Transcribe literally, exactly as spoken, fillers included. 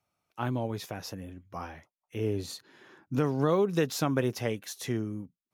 I'm always fascinated by is the road that somebody takes to